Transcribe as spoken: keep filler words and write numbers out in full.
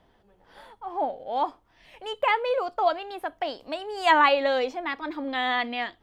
โอ้โหนี่แก้มไม่รู้ตัวไม่มีสติไม่มีอะไรเลยใช่ไหมตอนทำงานเนี่ย